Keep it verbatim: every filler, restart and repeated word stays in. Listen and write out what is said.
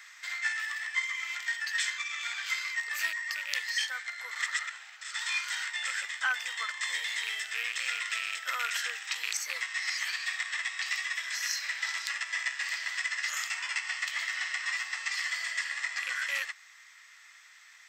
सबको तो फिर आगे बढ़ते हैं रेडी भी और फिर ठीक से तो फिर